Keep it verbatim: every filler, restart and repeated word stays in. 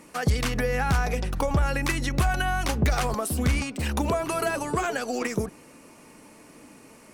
Majididwe yake komali ndijibana ngugawa masweet kumangora kurana kuri